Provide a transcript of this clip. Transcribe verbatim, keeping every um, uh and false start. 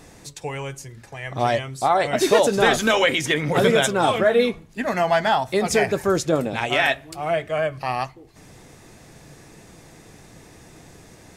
Toilets and clam All right. jams. All right, All right. Cool. That's There's no way he's getting more I than that. I think that's enough. Oh, Ready? You don't know my mouth. Insert okay. the first donut. Not yet. All right, All right go ahead. Uh,